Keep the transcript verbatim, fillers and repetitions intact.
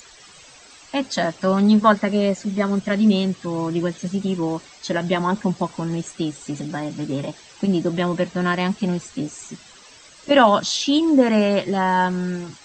E certo, ogni volta che subiamo un tradimento di qualsiasi tipo ce l'abbiamo anche un po' con noi stessi, se vai a vedere, quindi dobbiamo perdonare anche noi stessi. Però scindere la-